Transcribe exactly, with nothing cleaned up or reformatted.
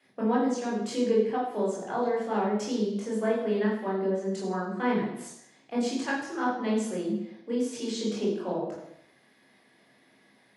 When one has drunk two good cupfuls of elderflower tea, 'tis likely enough one goes into warm climates. And she tucked him up nicely, least he should take cold.